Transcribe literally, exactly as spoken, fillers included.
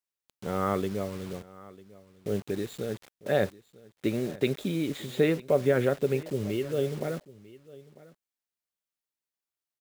Ah, legal, legal. Ah, legal, legal. Interessante. É, tem, tem que. Se você pra viajar também com medo, aí não vale a